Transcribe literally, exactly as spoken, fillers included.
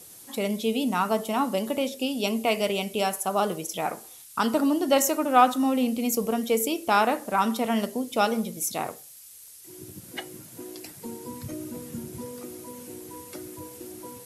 Chiranjeevi, Nagarjuna, వెంకటేష్కి young tiger NTR సవాలు విసిరారు. అంతకుముందు దర్శకుడు రాజమౌళి ఇంటిని శుభ్రం చేసి తారక్, రామ్ చరణ్లకు ఛాలెంజ్ విసిరారు.